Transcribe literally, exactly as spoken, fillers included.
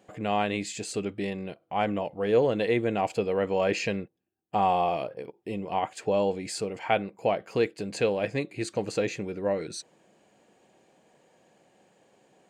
nine, he's just sort of been, I'm not real. And even after the revelation uh, in Arc twelve, he sort of hadn't quite clicked until I think his conversation with Rose.